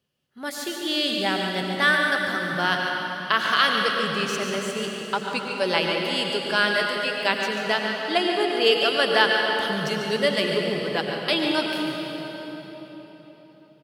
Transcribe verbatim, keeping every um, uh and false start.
ꯃꯁꯤꯒꯤ ꯌꯥꯝꯅ ꯇꯥꯡꯅ ꯐꯪꯕ ꯑꯍꯥꯟꯕ ꯏꯗꯤꯁꯟ ꯑꯁꯤ ꯑꯄꯤꯛꯄ ꯂꯥꯏꯔꯤꯛꯀꯤ ꯗꯨꯀꯥꯟ ꯑꯗꯨꯒꯤ ꯀꯥꯆꯤꯟꯗ ꯂꯩꯕ ꯔꯦꯛ ꯑꯃꯗ ꯊꯝꯖꯤꯟꯗꯨꯅ ꯂꯩꯕ ꯎꯕꯗ ꯑꯩ ꯉꯛꯈꯤ꯫